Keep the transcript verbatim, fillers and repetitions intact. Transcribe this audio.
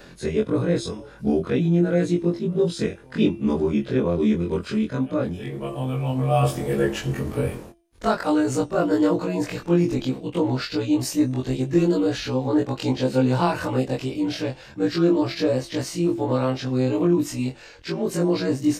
Це є прогресом, бо Україні наразі потрібно все, крім нової тривалої виборчої кампанії. Так, але запевнення українських політиків у тому, що їм слід бути єдиними, що вони покінчать з олігархами і таке інше, ми чуємо ще з часів помаранчевої революції. Чому це може здійснити